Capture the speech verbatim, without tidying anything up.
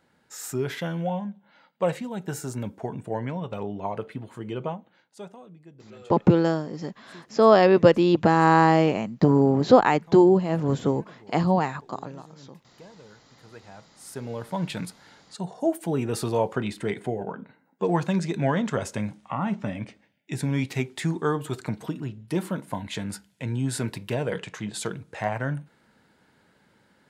Szechuan, but I feel like this is an important formula that a lot of people forget about, so I thought it'd be good to mention. Popular, is it? So everybody buy and do. So I do have also. At home I have got a lot also. Together because they have similar functions. So hopefully this is all pretty straightforward. But where things get more interesting, I think, is when we take two herbs with completely different functions and use them together to treat a certain pattern